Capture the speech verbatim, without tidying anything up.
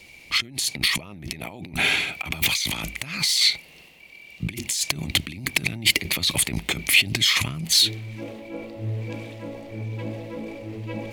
schönsten Schwan mit den Augen. Aber was war das? Blitzte und blinkte da nicht etwas auf dem Köpfchen des Schwans?